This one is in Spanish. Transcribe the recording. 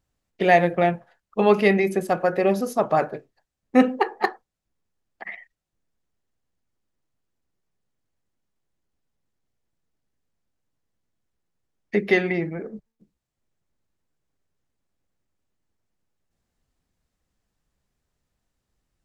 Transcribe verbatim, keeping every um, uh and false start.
Claro, claro. Como quien dice, zapatero a sus zapatos. Qué lindo.